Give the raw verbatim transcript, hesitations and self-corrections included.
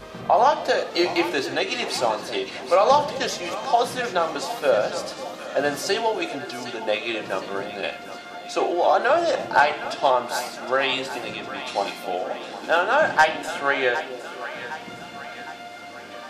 I like to, if, if there's negative signs here, but I like to just use positive numbers first and then see what we can do with the negative number in there. So well, I know that eight times three is going to give me twenty-four. Now I know eight and three are